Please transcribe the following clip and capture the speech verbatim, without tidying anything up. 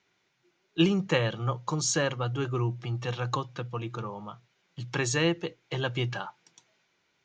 L'interno conserva due gruppi in terracotta policroma: il Presepe e la Pietà.